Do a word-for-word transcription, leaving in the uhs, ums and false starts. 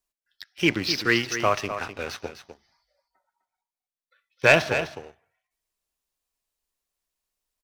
Hebrews three, starting at verse one. Therefore,